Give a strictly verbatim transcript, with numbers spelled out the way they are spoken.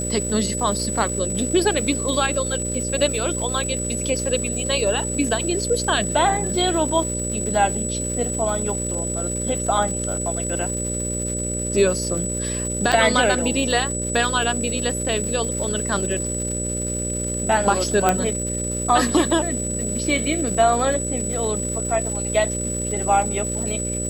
teknoloji falan süper kullanıyor. Düşünsene biz uzayda onları keşfedemiyoruz. Onlar gelip bizi keşfedebildiğine göre bizden gelişmişlerdi. Bence yani. Robot gibilerdi. Hiç hisleri falan yoktur onların. Hepsi aynılar bana göre. Diyorsun. Ben Bence onlardan biriyle ben onlardan biriyle sevgili olup onları kandırırdım. Ben başlarını. Abi bir şey değil mi? Ben onlarla sevgili olurdum. Bakardım hani gerçekten hisleri var mı yok mu? Hani